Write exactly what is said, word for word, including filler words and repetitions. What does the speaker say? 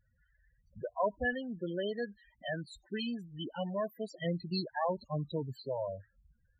The opening dilated and squeezed the amorphous entity out onto the floor.